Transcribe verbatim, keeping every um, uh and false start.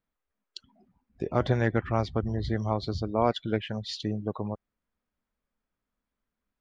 The Outeniqua Transport Museum houses a large collection of steam locomotives.